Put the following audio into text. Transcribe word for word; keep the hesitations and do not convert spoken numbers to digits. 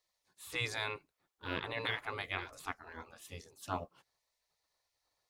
season, uh, and you're not going to make it out of the second round this season. So